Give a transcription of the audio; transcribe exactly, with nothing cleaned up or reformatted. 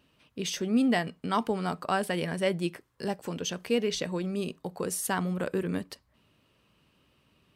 és hogy minden napomnak az legyen az egyik legfontosabb kérdése, hogy mi okoz számomra örömöt.